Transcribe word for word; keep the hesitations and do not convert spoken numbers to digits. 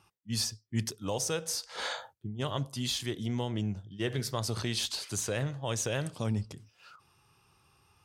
uns heute hören. Bei mir am Tisch wie immer mein Lieblingsmasochist, der Sam. Hoi Sam. Hoi Niki.